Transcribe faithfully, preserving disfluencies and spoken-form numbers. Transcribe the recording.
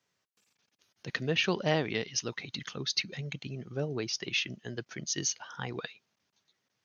The commercial area is located close to Engadine railway station and the Princes Highway.